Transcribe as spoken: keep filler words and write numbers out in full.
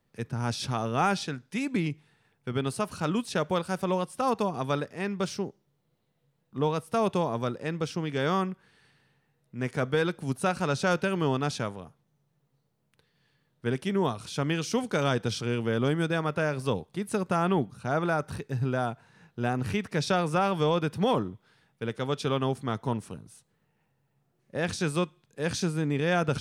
את ההשערה של טיבי, ובנוסף חלוץ שהפועל חיפה לא רצתה אותו, אבל אין בשום... לא רצתה אותו, אבל אין בשום היגיון, נקבל קבוצה חלשה יותר מעונה שעברה. ולכינוח, שמיר שוב קרא את השריר, ואלוהים יודע מתי יחזור. קיצר תענוג, חייב להתח... לה... להנחית קשר זר ועוד אתמול, ולקוות שלא נעוף מהקונפרנס. איך שזאת, איך שזה נראה עד עכשיו,